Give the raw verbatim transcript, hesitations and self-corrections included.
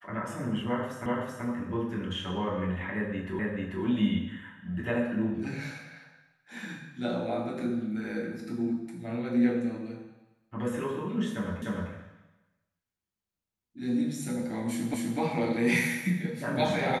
أنا أصلًا مش باعرف الس باعرف السمك البلطي من الشبار من الحاجات دي، تقول دي تقول لي بتلات قلوب. لأ هو عامةً الأخطبوط، المعلومة دي جامدة والله. آه، بس الأخطبوط مش سمكة سمكة. هي دي مش سمكة، هو مش في مش في البحر والّا إيه؟ في لأ مش البحر يا عم.